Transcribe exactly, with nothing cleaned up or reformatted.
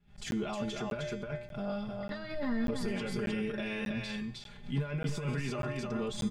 to Alex Trebek, Trebek uh, host of Jeopardy, and, and you know I know celebrities aren't the most